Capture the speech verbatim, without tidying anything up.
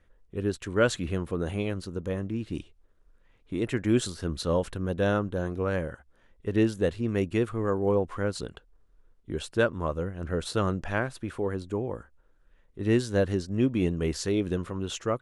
It is to rescue him from the hands of the banditti. He introduces himself to Madame Danglars. It is that he may give her a royal present. Your stepmother and her son pass before his door. It is that his Nubian may save them from destruction.